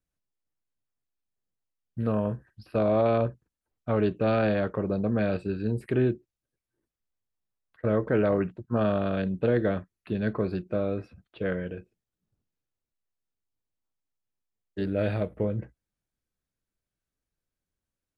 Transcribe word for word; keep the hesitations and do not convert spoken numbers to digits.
No, estaba ahorita eh, acordándome de Assassin's Creed. Creo que la última entrega tiene cositas chéveres. Y la de Japón.